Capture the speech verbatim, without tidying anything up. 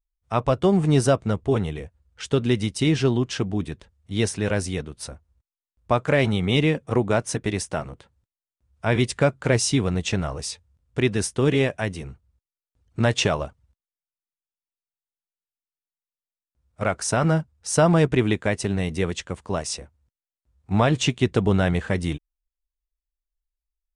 А потом внезапно поняли, что для детей же лучше будет, если разъедутся. По крайней мере, ругаться перестанут. А ведь как красиво начиналось. Предыстория один. Начало. Роксана – самая привлекательная девочка в классе. Мальчики табунами ходили.